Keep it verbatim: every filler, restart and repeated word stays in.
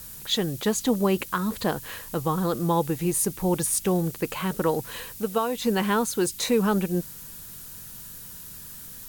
Just a week after a violent mob of his supporters stormed the Capitol. The vote in the House was two hundred